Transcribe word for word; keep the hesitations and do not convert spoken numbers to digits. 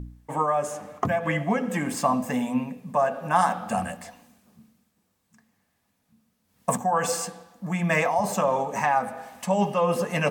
over us that we would do something but not done it. Of course, we may also have told those in